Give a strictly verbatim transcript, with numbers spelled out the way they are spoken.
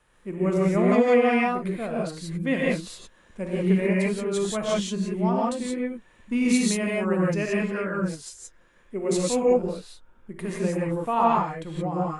It was the only way out because, convinced that he could answer those questions he wanted to, these men were in deadly earnest. It was hopeless because they were five to one.